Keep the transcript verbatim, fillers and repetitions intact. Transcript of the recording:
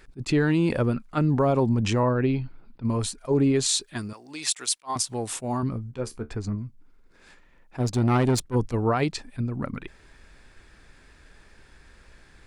The tyranny of an unbridled majority, the most odious and the least responsible form of despotism, has denied us both the right and the remedy.